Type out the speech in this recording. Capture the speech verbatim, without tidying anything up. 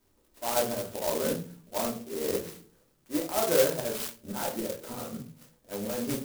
Five have fallen, one is. The other has not yet come. And when he